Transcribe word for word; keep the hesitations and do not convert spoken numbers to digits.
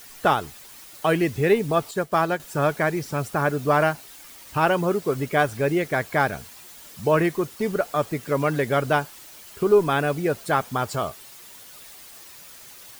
ताल अहिले धेरै मत्स्यपालक सहकारी संस्थाहरूद्वारा फारमहरूको विकास गरिएका कारण बढेको तीव्र अतिक्रमणले गर्दा ठुलो मानवीय चापमा छ।